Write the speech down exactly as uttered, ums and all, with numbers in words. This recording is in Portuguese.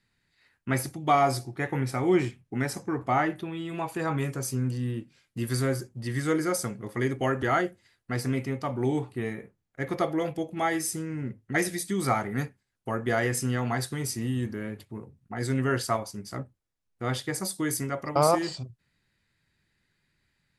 Mas, tipo, básico, quer começar hoje? Começa por Python e uma ferramenta, assim, de, de, visualiza- de visualização. Eu falei do Power B I, mas também tem o Tableau, que é... É que o Tableau é um pouco mais, assim, mais difícil de usarem, né? Power B I, assim, é o mais conhecido, é, tipo, mais universal, assim, sabe? Eu acho que essas coisas, assim, dá pra Ah, você... sim.